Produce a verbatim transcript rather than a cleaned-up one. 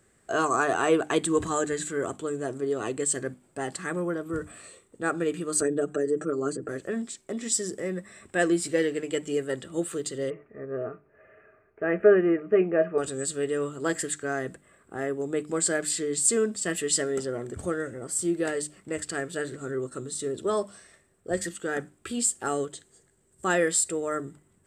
Uh, I, I, I do apologize for uploading that video, I guess, at a bad time or whatever. Not many people signed up, but I did put a lot of interest in, but at least you guys are going to get the event, hopefully, today. And, uh, without further ado, thank you guys for watching this video. Like, subscribe. I will make more Snapchat series soon. Snapchat seven is around the corner, and I'll see you guys next time. Snapchat one hundred will come soon as well. Like, subscribe. Peace out. Firestorm.